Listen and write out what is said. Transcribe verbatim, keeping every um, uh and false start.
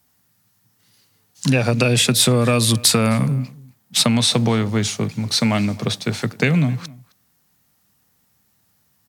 Я гадаю, що цього разу це само собою вийшло максимально просто ефективно.